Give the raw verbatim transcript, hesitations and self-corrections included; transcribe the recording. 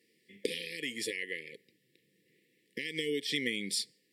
Bodies I got. I know what she means.